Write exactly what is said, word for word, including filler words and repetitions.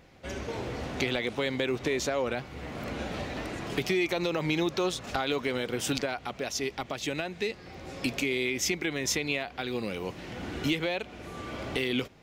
que es la que pueden ver ustedes ahora, estoy dedicando unos minutos a algo que me resulta apasionante y que siempre me enseña algo nuevo. Y es ver eh, los